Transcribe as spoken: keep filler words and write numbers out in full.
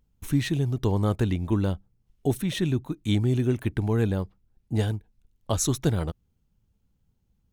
Official എന്ന് തോന്നാത്ത ലിങ്കുള്ള official look ഇമെയിലുകൾ കിട്ടുമ്പോഴെല്ലാം ഞാൻ അസ്വസ്ഥനാണ്.